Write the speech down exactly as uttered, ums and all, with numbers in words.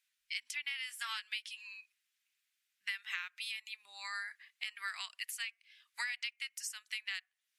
internet is not making them happy anymore, and we're all, it's like we're addicted to something that